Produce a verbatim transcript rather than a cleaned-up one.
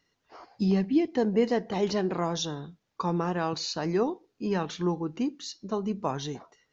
Hi havia també detalls en rosa, com ara el selló i els logotips del dipòsit.